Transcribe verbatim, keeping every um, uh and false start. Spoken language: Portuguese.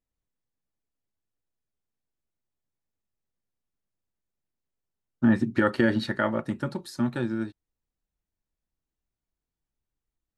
Mas pior que a gente acaba, tem tanta opção que às vezes